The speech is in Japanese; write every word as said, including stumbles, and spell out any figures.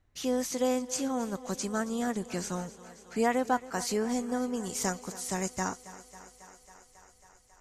ピュースレーン地方の小島にある漁村、フヤルバッカ周辺の海に散骨された。